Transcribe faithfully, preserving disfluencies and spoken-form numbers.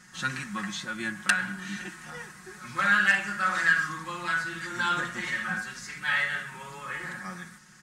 संगीत भविष्य अभियान प्राली मलाई लाग्छ तपाईहरु रूपम वासुको नाम चाहिँ हेर्नु सिक्न आएन म हैन